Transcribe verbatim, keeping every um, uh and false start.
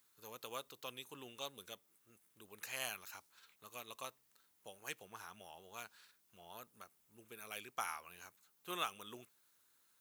แต่ว่าแต่ว่าตอนนี้คุณลุงก็เหมือนกับดูบนแค่แหละครับแล้วก็แล้วก็บอกให้ผมมาหาหมอบอกว่าหมอแบบลุงเป็นอะไรหรือเปล่านะครับช่วงหลังเหมือนลุง